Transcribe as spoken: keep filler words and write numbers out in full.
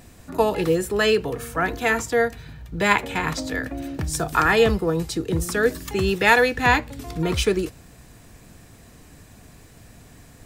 It is labeled front caster, back caster. So I am going to insert the battery pack, make sure the